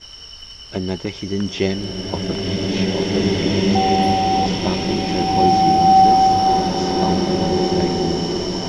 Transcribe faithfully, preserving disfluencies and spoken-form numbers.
Another hidden gem of a beach of the sparkling turquoise waters is found on this island.